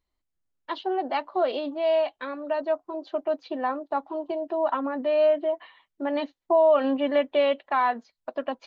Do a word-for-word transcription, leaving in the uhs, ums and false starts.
আসলে দেখো, এই যে আমরা যখন ছোট ছিলাম তখন কিন্তু আমাদের মানে ফোন রিলেটেড কাজ অতটা